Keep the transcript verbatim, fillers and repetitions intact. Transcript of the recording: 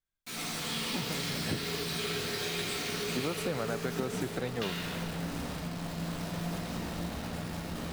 E você, mano? Na época que você treinou?